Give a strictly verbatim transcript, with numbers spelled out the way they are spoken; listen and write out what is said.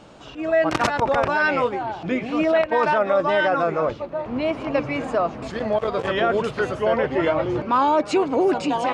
Milena Radovanović. Nisu se pozvano od njega da dođe. Nisi napisao. Svi moraju da se povučete sa skloniti. Ma hoću Vučića.